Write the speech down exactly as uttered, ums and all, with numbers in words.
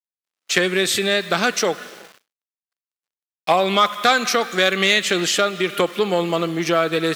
çevresine daha çok almaktan çok vermeye çalışan bir toplum olmanın mücadelesi